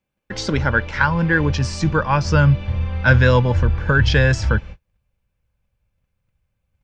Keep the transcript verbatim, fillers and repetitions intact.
So we have our calendar, which is super awesome, available for purchase for